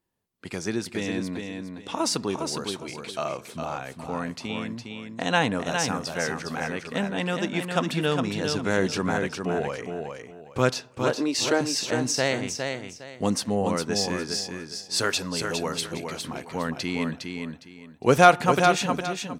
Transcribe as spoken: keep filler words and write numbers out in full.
Because it has because been, it has been possibly, possibly the worst, worst week of, of my quarantine. quarantine. And I know that, I sounds, know that very sounds dramatic, very dramatic. And I know and that you've know come that to know me as a very dramatic, dramatic boy. boy. But, but let me stress, let me stress and, say, and say, once more, once this, more is this is certainly, certainly the worst week of my quarantine. quarantine. Without competition. Without competition.